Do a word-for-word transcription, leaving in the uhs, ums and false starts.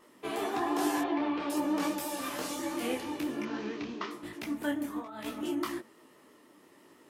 vẫn hoài in